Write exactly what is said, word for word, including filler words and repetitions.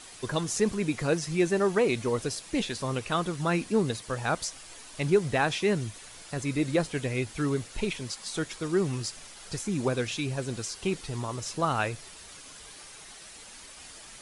will come simply because he is in a rage or suspicious on account of my illness, perhaps, and he'll dash in, as he did yesterday, through impatience to search the rooms, to see whether she hasn't escaped him on the sly.